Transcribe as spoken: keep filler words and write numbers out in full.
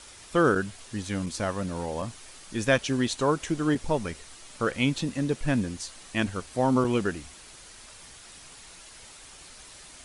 Third, resumed Savonarola, is that you restore to the Republic her ancient independence and her former liberty.